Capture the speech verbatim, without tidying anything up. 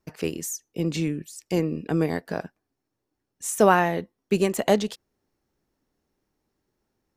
blackface and Jews in America. So I began to educate